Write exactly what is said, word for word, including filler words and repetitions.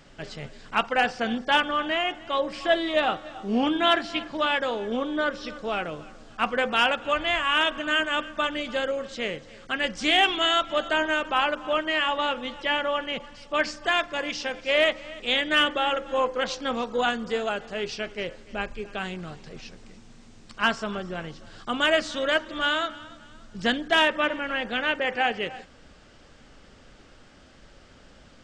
अच्छा, अपना संतानोने कौशल्य हुनर शीखवाड़ो, हुनर शीखवाड़ो। આપણે બાળકોને આ જ્ઞાન આપવાની જરૂર છે અને જે માં પોતાના બાળકોને આવા વિચારોની સ્પષ્ટતા કરી શકે એના બાળકો કૃષ્ણ ભગવાન જેવા થઈ શકે, બાકી કાંઈ ન થઈ શકે. આ સમજવાની છે. અમારે સુરતમાં જનતા એપાર્ટમેન્ટ ઘણા બેઠા છે.